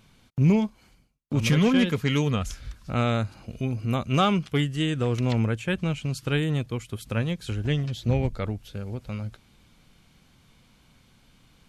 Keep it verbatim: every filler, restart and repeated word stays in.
Ну, у омрачает... чиновников или у нас? А, у, на, нам, по идее, должно омрачать наше настроение то, что в стране, к сожалению, снова коррупция. Вот она.